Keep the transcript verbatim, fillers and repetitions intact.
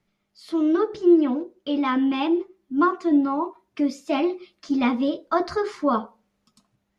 Son opinion est la même maintenant que celle qu'il avait autrefois.